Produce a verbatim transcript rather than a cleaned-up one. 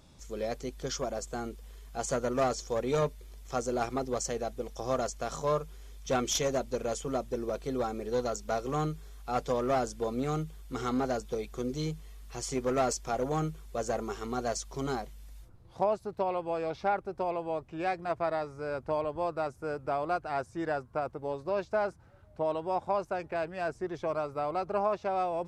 ولایت کشور هستند. اسدالله از فاریاب، فضل احمد و سید عبدالقهار از تخار، جمشید عبدالرسول عبدالوکیل و امیرداد از بغلان، عطاالله از بامیان، محمد از دایکندی، حسیب الله از پروان و زر محمد از کنر. خواست طالبا یا شرط طالبا که یک نفر از طالبا دست دولت اسیر از تحت بازداشت است، طالبا خواستند که همین اسیرشان از دولت رها شود